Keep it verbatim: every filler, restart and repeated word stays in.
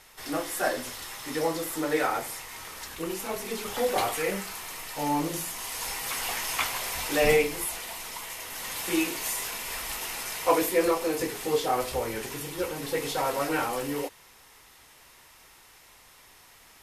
Enough said. You don't want to smell the ass. You need to get your whole body. Arms, legs, feet. Obviously I'm not going to take a full shower for you because if you don't have to take a shower right now and you're